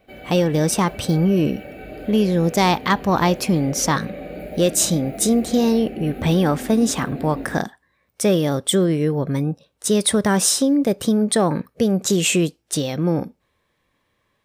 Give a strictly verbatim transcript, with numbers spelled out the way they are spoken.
还有留下评语，例如在 Apple iTunes 上也请今天与朋友分享播客，这有助于我们接触到新的听众并继续节目。